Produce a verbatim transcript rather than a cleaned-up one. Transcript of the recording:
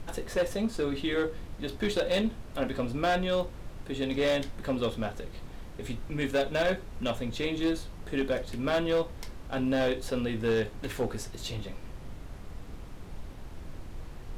automatic setting. So here you just push that in and it becomes manual, push it in again, it becomes automatic. If you move that now, nothing changes, put it back to manual, and now suddenly the, the focus is changing.